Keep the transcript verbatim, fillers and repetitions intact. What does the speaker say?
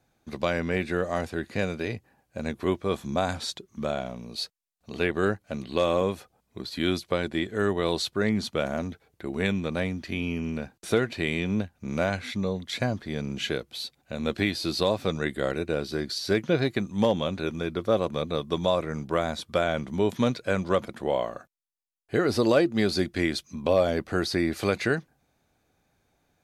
by Major Arthur Kennedy and a group of massed bands. Labor and Love was used by the Irwell Springs Band to win the nineteen thirteen National Championships, and the piece is often regarded as a significant moment in the development of the modern brass band movement and repertoire. Here is a light music piece by Percy Fletcher.